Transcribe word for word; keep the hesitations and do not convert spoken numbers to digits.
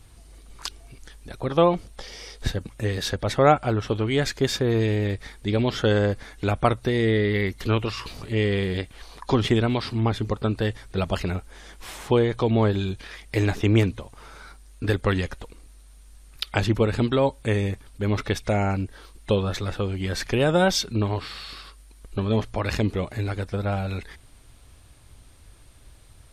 ¿De acuerdo? Se, eh, se pasa ahora a los autoguías, que es, eh, digamos, eh, la parte que nosotros eh, consideramos más importante de la página. Fue como el, el nacimiento del proyecto. Así, por ejemplo, eh, vemos que están todas las autoguías creadas. Nos, nos vemos, por ejemplo, en la catedral